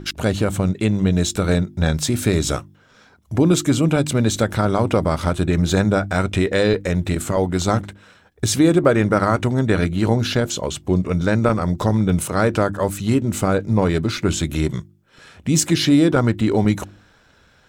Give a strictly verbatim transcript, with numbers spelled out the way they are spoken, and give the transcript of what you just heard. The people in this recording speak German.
Sprecher von Innenministerin Nancy Faeser. Bundesgesundheitsminister Karl Lauterbach hatte dem Sender R T L N T V gesagt, es werde bei den Beratungen der Regierungschefs aus Bund und Ländern am kommenden Freitag auf jeden Fall neue Beschlüsse geben. Dies geschehe, damit die Omikron